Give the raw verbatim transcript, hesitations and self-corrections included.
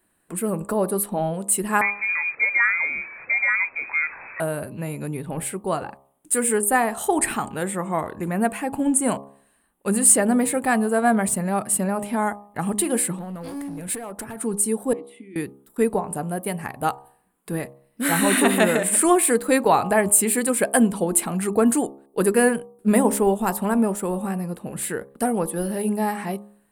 不是很够，就从其他呃那个女同事过来，就是在后场的时候，里面在拍空镜，我就闲得没事干，就在外面闲聊闲聊天儿。然后这个时候呢，我肯定是要抓住机会去推广咱们的电台的，对。然后就是说是推广，但是其实就是摁头强制关注。我就跟没有说过话，从来没有说过话那个同事，但是我觉得他应该还